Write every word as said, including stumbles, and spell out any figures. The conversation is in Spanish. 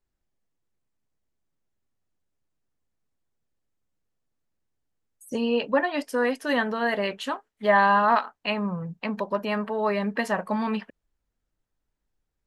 Sí, bueno, yo estoy estudiando Derecho. Ya en, en poco tiempo voy a empezar como mis